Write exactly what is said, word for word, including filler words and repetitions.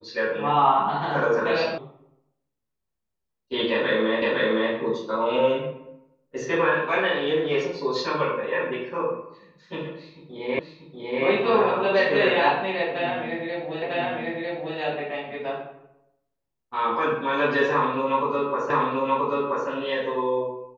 उसके अपने। चलो चलो। हाँ। ठीक है भाई, मैं भाई मैं पूछता हूँ। इसके बारे पर ये ये सब सोचना पड़ता है यार, देखो। ये ये वही तो थोड़ा मतलब मुश्किल ऐसे रहता है। याद नहीं रहता ना, धीरे धीरे भूल हम्म। धीरे धीरे भूल जाते टाइम के साथ। हाँ, पर मतलब जैसे हम दोनों को तो पसंद हम दोनों को तो पसंद नहीं है, तो